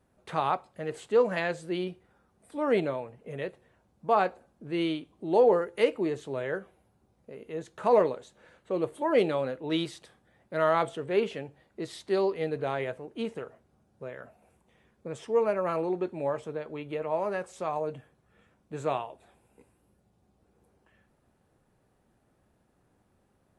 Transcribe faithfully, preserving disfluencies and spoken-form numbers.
top, and it still has the fluorinone in it, but the lower aqueous layer is colorless. So the fluorinone, at least in our observation, is still in the diethyl ether layer. I'm going to swirl that around a little bit more so that we get all of that solid dissolved.